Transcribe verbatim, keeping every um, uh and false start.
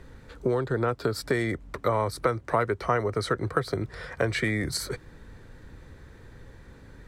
warned her not to stay, uh, spend private time with a certain person, and she's